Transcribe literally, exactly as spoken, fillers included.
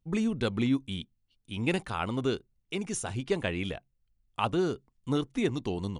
W W E ഇങ്ങനെ കാണുന്നത് എനിക്ക് സഹിക്കാൻ കഴിയില്ല. അത് നിർത്തിയെന്ന് തോന്നുന്നു.